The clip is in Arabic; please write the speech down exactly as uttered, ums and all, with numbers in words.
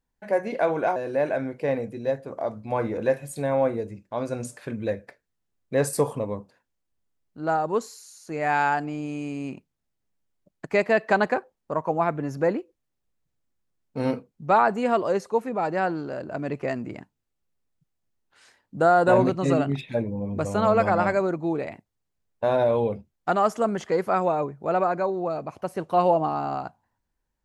البلاكة دي او القهوة اللي هي الامريكاني دي، اللي هي بتبقى بميه، اللي هي تحس ان هي ميه، دي عامله زي النسكافيه البلاك، اللي هي السخنه برضه. لا بص يعني، كده كده الكنكه رقم واحد بالنسبه لي، امم بعديها الايس كوفي، بعديها ال- الامريكان دي يعني. ده ده وجهة الامريكاني نظري دي انا. مش حلوه برضه، بس انا اقول لك على حاجه ما برجوله يعني. اه، قول. انا اصلا مش كيف قهوه قوي، ولا بقى جو بحتسي القهوه مع